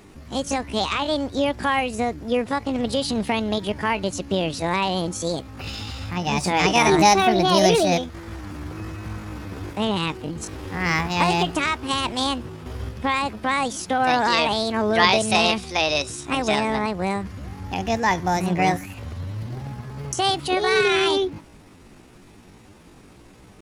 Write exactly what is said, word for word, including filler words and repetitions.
It's okay. I didn't... Your car's... Uh, your fucking magician friend made your car disappear, so I didn't see it. I got you. I got him dead from the dealership. It happens. Ah, yeah, I like yeah. your top hat, man. Probably, probably store Thank a lot you. of anal lube Drive in safe, there. ladies. I will, gentlemen. I will. Yeah, good luck, boys and girls. Safe, goodbye.